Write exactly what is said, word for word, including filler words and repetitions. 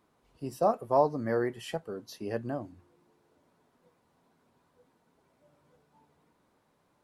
He thought of all the married shepherds he had known.